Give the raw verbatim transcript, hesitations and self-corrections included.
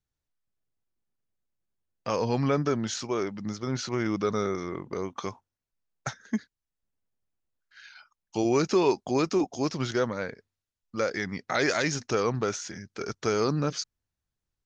اه هوملاندر مش سوبر بالنسبة لي، مش سوبر هيرو ده، انا بكرهه. قوته قوته قوته مش جاية معايا. لا يعني عاي... عايز الطيران، بس يعني الط- الطيران نفسه.